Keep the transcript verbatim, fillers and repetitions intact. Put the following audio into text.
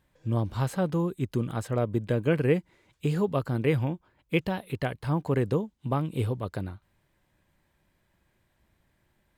ᱱᱚᱣᱟ ᱵᱷᱟᱥᱟ ᱫᱚ ᱤᱛᱩᱱ ᱟᱥᱲᱟ ᱵᱤᱨᱫᱟᱹᱜᱟᱲ ᱨᱮ ᱮᱦᱚᱵ ᱟᱠᱟᱱ ᱨᱮᱦᱚᱸ ᱮᱴᱟᱜ ᱮᱴᱟᱜ ᱴᱷᱟᱣ ᱠᱚᱨᱮ ᱫᱚ ᱵᱟᱝ ᱮᱦᱚᱵ ᱟᱠᱟᱱᱟ ᱾